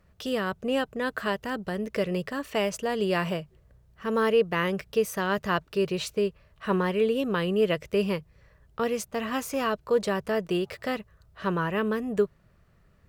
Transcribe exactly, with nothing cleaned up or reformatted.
कि आपने अपना खाता बंद करने का फैसला लिया है। हमारे बैंक के साथ आपके रिश्ते हमारे लिए मायने रखते हैं और इस तरह से आपको जाता देख कर हमारा मन दुःख